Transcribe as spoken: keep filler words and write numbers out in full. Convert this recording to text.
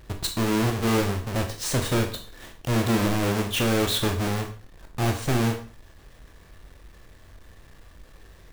It's remember that suffered and do I rejoice with her. I think